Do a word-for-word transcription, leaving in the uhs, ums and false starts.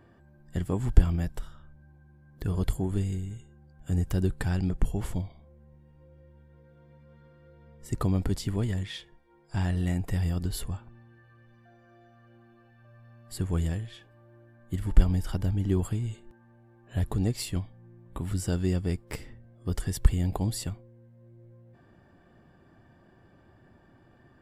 Elle va vous permettre de retrouver un état de calme profond. C'est comme un petit voyage à l'intérieur de soi. Ce voyage, il vous permettra d'améliorer la connexion que vous avez avec votre esprit inconscient.